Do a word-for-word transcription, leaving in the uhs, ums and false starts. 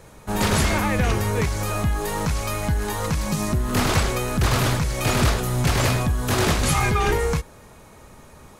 I don't think so. I'm on...